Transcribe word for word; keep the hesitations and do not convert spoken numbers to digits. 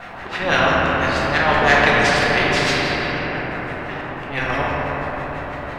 Tim is now back in the States, you know,